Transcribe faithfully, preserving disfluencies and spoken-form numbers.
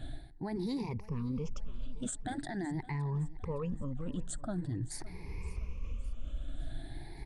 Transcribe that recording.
When he had found it, he spent another hour poring over its contents.